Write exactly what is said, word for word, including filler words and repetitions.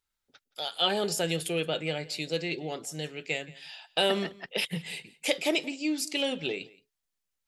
I I understand your story about the iTunes. I did it once, never again. Um, ca can it be used globally?